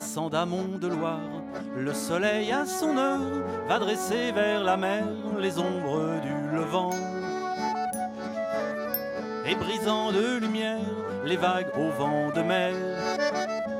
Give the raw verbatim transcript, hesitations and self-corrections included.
Sans d'amont de Loire, le soleil à son heure va dresser vers la mer les ombres du levant. Et brisant de lumière les vagues au vent de mer,